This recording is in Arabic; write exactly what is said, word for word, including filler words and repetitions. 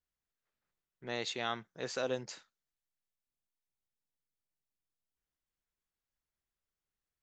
ماشي يا عم، اسأل انت.